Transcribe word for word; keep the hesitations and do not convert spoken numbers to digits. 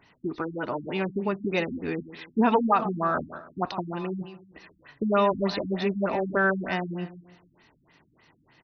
super little. You know, once you get into it, you have a lot more autonomy. You know, as, as you get older and